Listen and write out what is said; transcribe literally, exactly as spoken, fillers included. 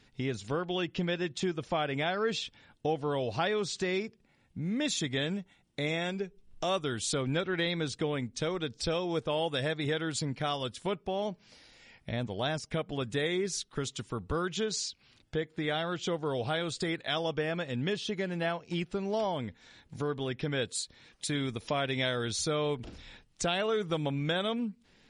He is verbally committed to the Fighting Irish over Ohio State, Michigan, and others. So Notre Dame is going toe-to-toe with all the heavy hitters in college football. And the last couple of days, Christopher Burgess picked the Irish over Ohio State, Alabama, and Michigan, and now Ethan Long verbally commits to the Fighting Irish. So, Tyler, the momentum